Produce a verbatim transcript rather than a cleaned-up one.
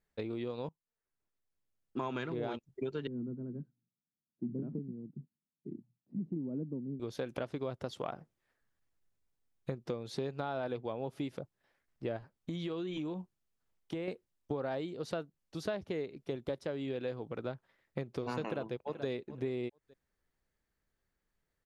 te digo yo, ¿no? Más o menos, Llegando, minutos llegando acá a la casa. veinte minutos. Sí. Igual es domingo, o sea, el tráfico va a estar suave. Entonces, nada, le jugamos FIFA. Ya. Y yo digo que por ahí, o sea, tú sabes que, que el Cacha vive lejos, ¿verdad? Entonces Ajá. tratemos de, de